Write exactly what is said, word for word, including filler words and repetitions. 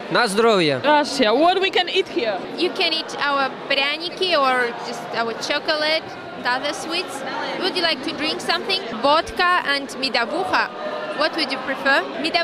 На здоровье. Russia. What we can eat here? You can eat our prяники or just our chocolate, the other sweets. Would you like to drink something? Vodka and медовуха. What would you prefer?